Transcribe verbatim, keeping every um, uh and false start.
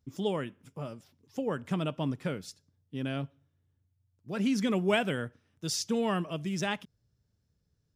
Floyd, uh, Ford coming up on the coast, you know? What he's going to weather the storm of these accusations.